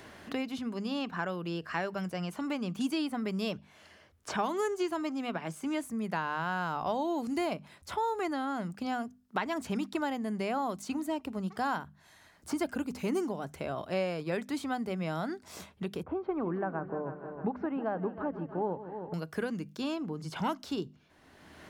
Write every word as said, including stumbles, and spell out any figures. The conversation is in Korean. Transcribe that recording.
또 해주신 분이 바로 우리 가요광장의 선배님, 디제이 선배님, 정은지 선배님의 말씀이었습니다. 어우, 근데 처음에는 그냥 마냥 재밌기만 했는데요. 지금 생각해보니까 진짜 그렇게 되는 것 같아요. 예, 열두 시만 되면 이렇게 텐션이 올라가고 목소리가 높아지고 뭔가 그런 느낌, 뭔지 정확히